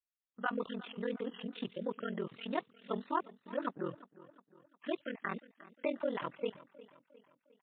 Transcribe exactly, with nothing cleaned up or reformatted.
và một hành trình nơi nữ chính chỉ có một con đường duy nhất sống sót giữa học đường. Hết phân án, tên tôi là học sinh.